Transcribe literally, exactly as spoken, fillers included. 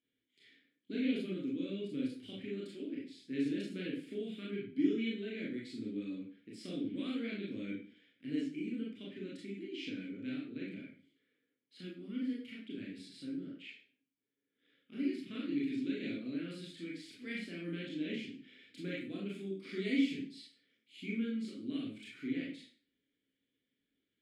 Lego is one of the world's most popular toys. There's an estimated four hundred billion Lego bricks in the world. It's sold right around the globe, and there's even a popular T V show about Lego. So why does it captivate us so much? I think it's partly because Lego allows us to express our imagination, to make wonderful creations. Humans love to create.